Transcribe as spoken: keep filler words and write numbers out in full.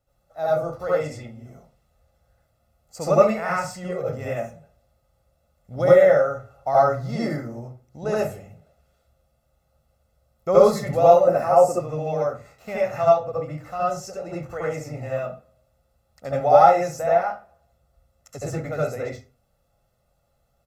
ever praising you. So let me ask you again, where are you living? Those who dwell in the house of the Lord can't help but be constantly praising Him. And why is that? Is it because they